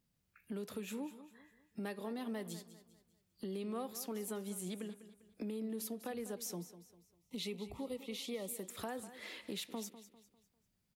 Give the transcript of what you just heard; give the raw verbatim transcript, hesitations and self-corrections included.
L'autre jour, ma grand-mère m'a dit « Les morts sont les invisibles, mais ils ne sont pas les absents ». J'ai beaucoup réfléchi à cette phrase et je pense